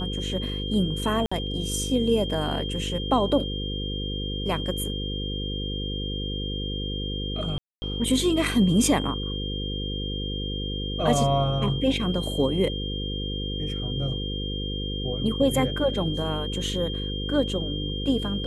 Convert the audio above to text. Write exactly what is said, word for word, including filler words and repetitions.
就是引发了一系列的就是暴动两个字。呃、我觉得这应该很明显了，呃、而且还非常的活跃，非常的活跃。你会在各种的就是各种地方